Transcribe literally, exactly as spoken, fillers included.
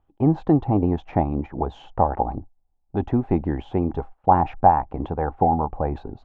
instantaneous change was startling. The two figures seemed to flash back into their former places.